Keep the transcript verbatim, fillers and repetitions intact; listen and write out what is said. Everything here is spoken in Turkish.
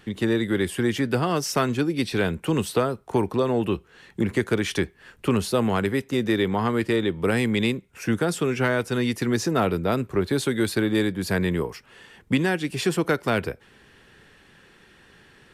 Ülkelere göre süreci daha az sancılı geçiren Tunus'ta korkulan oldu. Ülke karıştı. Tunus'ta muhalefet lideri Mohamed El Brahimi'nin suikast sonucu hayatını yitirmesinin ardından protesto gösterileri düzenleniyor. Binlerce kişi sokaklarda.